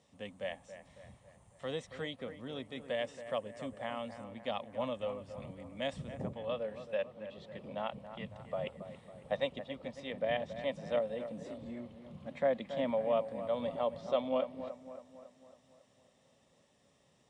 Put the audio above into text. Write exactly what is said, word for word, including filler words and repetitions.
big bass. For this creek, a really big bass is probably two pounds, and we got one of those, and we messed with a couple others that we just could not get to bite. I think if you can see a bass, chances are they can see you. I tried to camo up, and it only helped somewhat.